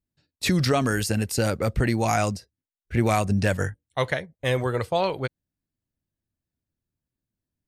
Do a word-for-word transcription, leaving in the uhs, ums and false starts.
two drummers, and it's a, a pretty wild, pretty wild endeavor. Okay. And we're going to follow it with